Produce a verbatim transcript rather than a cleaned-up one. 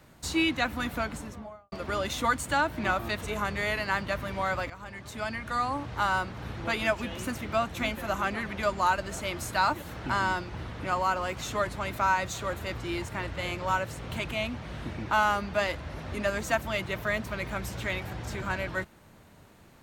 She definitely focuses more on the really short stuff, you know, fifty, one hundred, and I'm definitely more of like a one hundred, two hundred girl. Um, but, you know, we, since we both train for the one hundred, we do a lot of the same stuff. Um, you know, a lot of like short twenty-fives, short fifties kind of thing, a lot of kicking. Um, but, you know, there's definitely a difference when it comes to training for the two hundred versus